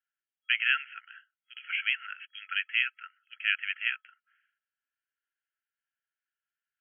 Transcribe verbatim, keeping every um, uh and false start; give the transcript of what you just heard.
Begränsa mig och då försvinner spontaniteten och kreativiteten.